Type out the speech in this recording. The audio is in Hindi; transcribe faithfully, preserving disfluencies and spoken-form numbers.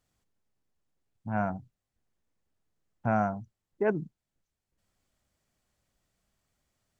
हाँ हाँ यार।